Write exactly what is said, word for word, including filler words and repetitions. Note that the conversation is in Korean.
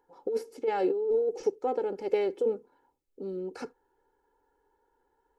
오스트리아 요 국가들은 되게 좀 음 각